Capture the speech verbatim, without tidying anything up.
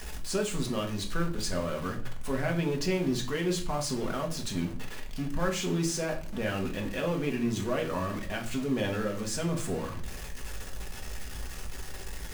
Such was not his purpose, however, for having attained his greatest possible altitude, he partially sat down and elevated his right arm after the manner of a semaphore.